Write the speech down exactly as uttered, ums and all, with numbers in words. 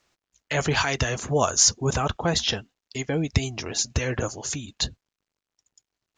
Every high dive was, without question, a very dangerous daredevil feat.